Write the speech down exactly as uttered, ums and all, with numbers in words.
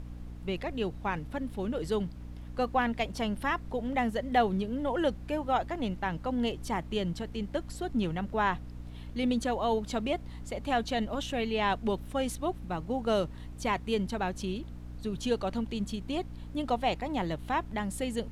về các điều khoản phân phối nội dung. Cơ quan cạnh tranh Pháp cũng đang dẫn đầu những nỗ lực kêu gọi các nền tảng công nghệ trả tiền cho tin tức suốt nhiều năm qua. Liên minh châu Âu cho biết sẽ theo chân Australia buộc Facebook và Google trả tiền cho báo chí. Dù chưa có thông tin chi tiết, nhưng có vẻ các nhà lập pháp đang xây dựng